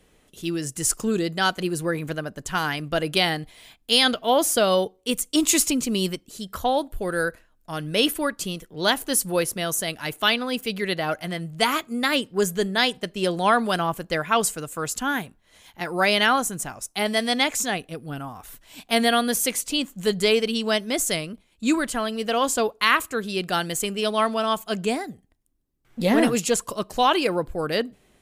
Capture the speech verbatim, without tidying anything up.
he was discluded, not that he was working for them at the time, but again, and also it's interesting to me that he called Porter on May fourteenth, left this voicemail saying, I finally figured it out. And then that night was the night that the alarm went off at their house for the first time, at Ray and Allison's house. And then the next night it went off. And then on the sixteenth, the day that he went missing, you were telling me that also after he had gone missing, the alarm went off again. Yeah. When it was just, Claudia reported